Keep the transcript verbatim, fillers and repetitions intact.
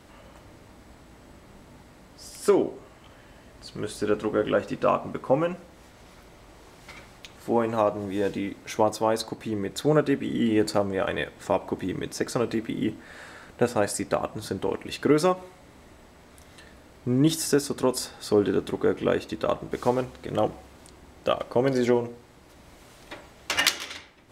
So, jetzt müsste der Drucker gleich die Daten bekommen. Vorhin hatten wir die Schwarz-Weiß-Kopie mit zweihundert dpi, jetzt haben wir eine Farbkopie mit sechshundert dpi. Das heißt, die Daten sind deutlich größer. Nichtsdestotrotz sollte der Drucker gleich die Daten bekommen. Genau, da kommen sie schon.